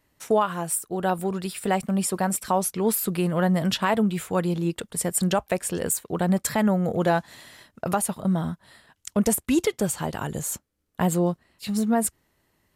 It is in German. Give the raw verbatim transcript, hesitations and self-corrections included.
vorhast oder wo du dich vielleicht noch nicht so ganz traust, loszugehen oder eine Entscheidung, die vor dir liegt, ob das jetzt ein Jobwechsel ist oder eine Trennung oder was auch immer. Und das bietet das halt alles. Also ich muss mal,